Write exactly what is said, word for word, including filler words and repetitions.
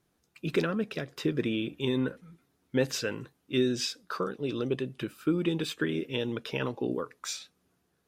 Economic activity in Metzen is currently limited to food industry and mechanical works.